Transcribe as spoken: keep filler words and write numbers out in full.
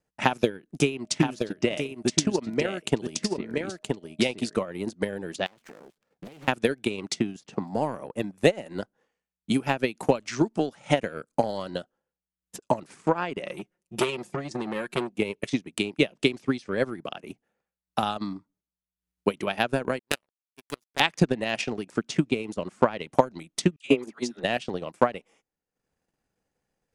have their game two have their today. Game the two American today. League the two series, American League Yankees, series. Guardians, Mariners, Astros. They have their game twos tomorrow, and then you have a quadruple header on on Friday. Game threes in the American game. Excuse me, game yeah, game threes for everybody. Um, wait, do I have that right? No. It goes back to the National League for two games on Friday. Pardon me, two game threes in the National League on Friday.